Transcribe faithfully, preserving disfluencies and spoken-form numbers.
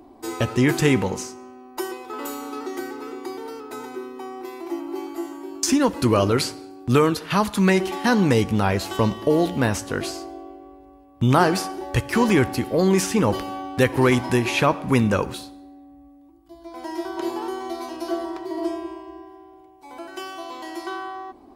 at their tables. Sinop dwellers learned how to make handmade knives from old masters. Knives peculiar to only Sinop decorate the shop windows.